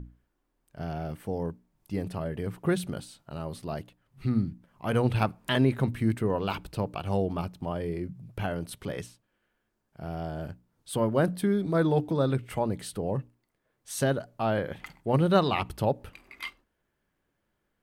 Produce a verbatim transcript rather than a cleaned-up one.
uh, for the entirety of Christmas. And I was like, hmm, I don't have any computer or laptop at home at my parents' place. Uh, so I went to my local electronics store, said I wanted a laptop,